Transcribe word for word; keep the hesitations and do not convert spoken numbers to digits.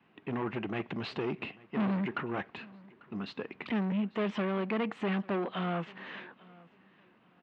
in order to make the mistake, in mm-hmm. order to correct the mistake. And he, there's a really good example of